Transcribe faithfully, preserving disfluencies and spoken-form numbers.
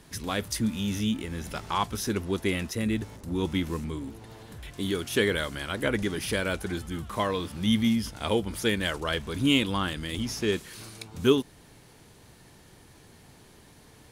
life too easy and is the opposite of what they intended will be removed. And yo, check it out, man. I gotta give a shout out to this dude, Carlos Neves. I hope I'm saying that right, but he ain't lying, man. He said, Bill